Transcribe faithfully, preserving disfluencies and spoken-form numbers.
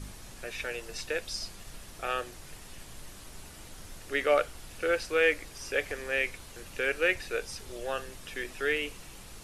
as shown in the steps. Um, we got first leg, second leg, and third leg, so that's one, two, three,